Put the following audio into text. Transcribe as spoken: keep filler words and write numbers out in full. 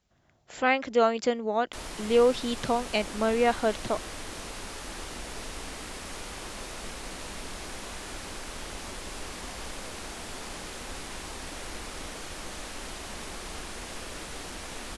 Frank Dorrington Ward, Leo Hee Tong and Maria Hertogh.